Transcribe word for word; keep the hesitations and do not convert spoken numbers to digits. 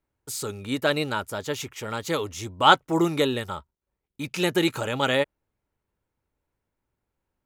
संगीत आनी नाचाच्या शिक्षणाचें अजिबात पडून गेल्लें ना. इतलें तरी खरें मरे?